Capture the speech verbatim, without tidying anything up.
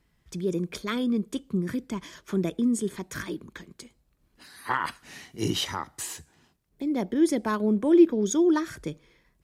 wie er den kleinen, dicken Ritter von der Insel vertreiben könnte. Ha, ich hab's. Wenn der böse Baron Bolliger so lachte,